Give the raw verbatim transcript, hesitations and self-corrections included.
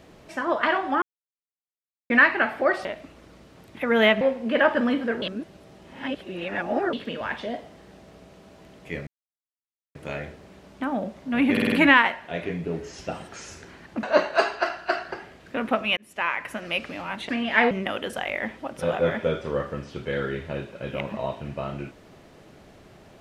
So I don't want, you're not gonna force it. I really have to get up and leave the room. I can or make me watch it. Kim, I No, no you can, cannot. I can build stocks. It's gonna put me in stocks and make me watch it. I mean, I have no desire whatsoever. That, that, that's a reference to Barry. I, I don't yeah. often bond